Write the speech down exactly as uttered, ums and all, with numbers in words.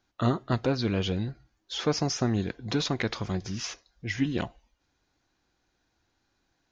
un impasse de la Gêne, soixante-cinq mille deux cent quatre-vingt-dix Juillan